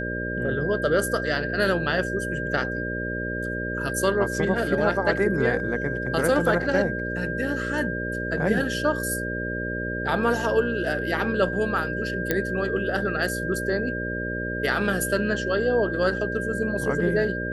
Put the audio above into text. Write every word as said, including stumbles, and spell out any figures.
فاللي هو طب يا اسطى، يعني انا لو معايا فلوس مش بتاعتي هتصرف فيها هتصرف لو انا فيها احتجت بعدين، لا- فيها. لكن لكن دلوقتي هتصرف انا بعد كده محتاج. هد- هديها لحد، هديها ايوه. للشخص. يا عم انا هقول يا عم لو هو ما عندوش امكانيه ان هو يقول لاهله انا عايز فلوس تاني، يا عم هستنى شويه واجي واحط الفلوس دي من المصروف اللي واجي. جاي.